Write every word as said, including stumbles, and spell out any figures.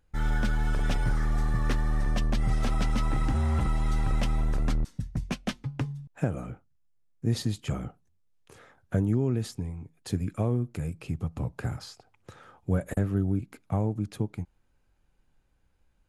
Hello, this is Joe, and you're listening to the O Gatekeeper podcast, where every week I'll be talking